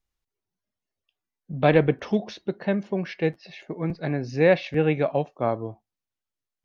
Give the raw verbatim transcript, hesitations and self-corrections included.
Bei der Betrugsbekämpfung stellt sich für uns eine sehr schwierige Aufgabe.